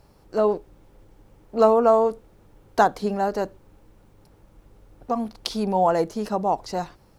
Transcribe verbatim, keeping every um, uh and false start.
เราเราเราตัดทิ้งแล้วจะต้องคีโมอะไรที่เขาบอกใช่